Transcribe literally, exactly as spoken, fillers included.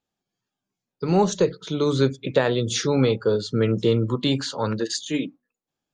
The most exclusive Italian shoemakers maintain boutiques on this street.